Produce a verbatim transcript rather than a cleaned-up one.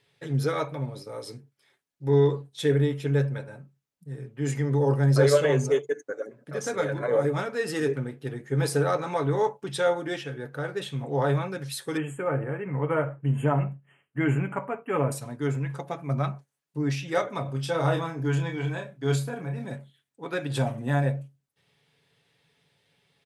İmza atmamamız lazım. Bu çevreyi kirletmeden, eee, düzgün bir Hayvana organizasyonla eziyet etmeden bir de tabii aslında yani bu hayvan hayvana da eziyet etmemek gerekiyor. Mesela adam alıyor, hop bıçağı vuruyor çevreye. Kardeşim o hayvanın da bir psikolojisi var ya, değil mi? O da bir can. Gözünü kapat diyorlar sana. Gözünü kapatmadan bu işi yapma. Bıçağı hayvanın gözüne gözüne gösterme, değil mi? O da bir canlı. Yani